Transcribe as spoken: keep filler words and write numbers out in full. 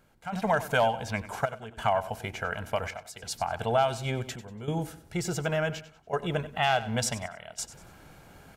Content-aware fill is an incredibly powerful feature in Photoshop C S five. It allows you to remove pieces of an image or even add missing areas.